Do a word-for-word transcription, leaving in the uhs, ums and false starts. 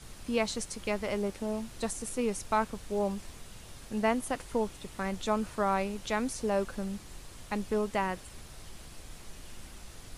the ashes together a little, just to see a spark of warmth, and then set forth to find John Fry, Jem Slocum, and Bill Dadds.